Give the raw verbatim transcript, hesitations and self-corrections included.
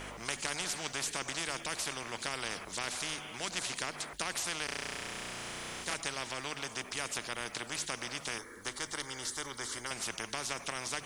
mecanismul de stabilire a taxelor locale va fi modificat, taxele la valorile de piață care ar trebui stabilite de către Ministerul de Finanțe pe baza tranzacției